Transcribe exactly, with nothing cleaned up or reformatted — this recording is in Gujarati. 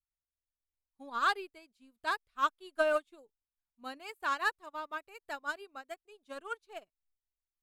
હું આ રીતે જીવતા થાકી ગયો છું! મને સારા થવા માટે તમારી મદદની જરૂર છે!